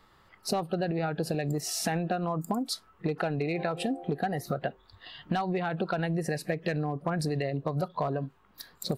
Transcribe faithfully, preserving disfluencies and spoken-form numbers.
So after that we have to select this center node points, click on delete option, click on S button. Now we have to connect these respected node points with the help of the column. So